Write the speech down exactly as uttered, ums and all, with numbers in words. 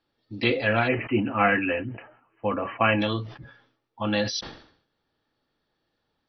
They arrived in Ireland for the final on a